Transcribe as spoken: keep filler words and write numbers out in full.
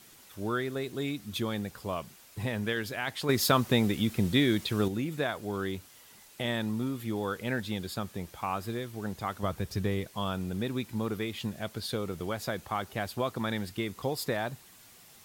worry lately, join the club. And there's actually something that you can do to relieve that worry and move your energy into something positive. We're going to talk about that today on the midweek motivation episode of the Westside Podcast. Welcome. My name is Gabe Kolstad.